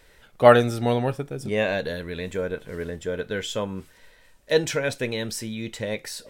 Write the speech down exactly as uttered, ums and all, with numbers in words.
Guardians is more than worth it, is it? Yeah, I, I really enjoyed it. I really enjoyed it. There's some interesting M C U takes